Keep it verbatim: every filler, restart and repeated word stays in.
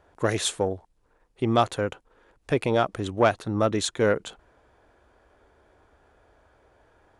graceful," he muttered, picking up his wet and muddy skirt.